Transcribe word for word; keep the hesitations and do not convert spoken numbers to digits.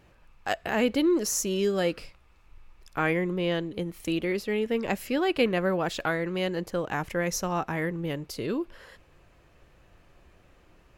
I, I didn't see like Iron Man in theaters or anything. I feel like I never watched Iron Man until after I saw Iron Man two.